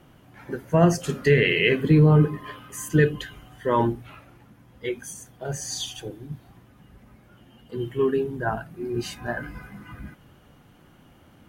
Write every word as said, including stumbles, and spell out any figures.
The first day everyone slept from exhaustion, including the Englishman.